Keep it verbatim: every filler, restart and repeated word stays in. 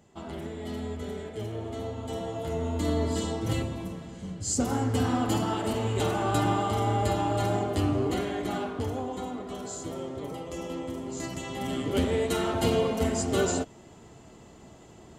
Santa María, ruega por nosotros y ruega por nuestros